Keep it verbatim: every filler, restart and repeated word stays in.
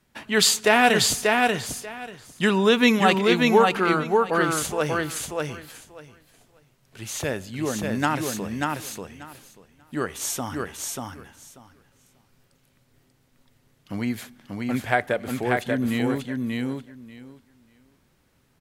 Your status, status. You're living You're like living a worker, like a worker or a slave. Or a slave. But he says, you he are says, not you a slave. Not a slave. You're a son. You're a son. And we've, and we've unpacked that before. Unpacked if, you're that before. New, if you're new,